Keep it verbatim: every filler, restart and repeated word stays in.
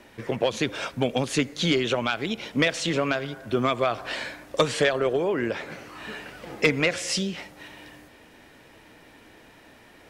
Compensé. Bon, on sait qui est Jean-Marie. Merci Jean-Marie de m'avoir offert le rôle. Et merci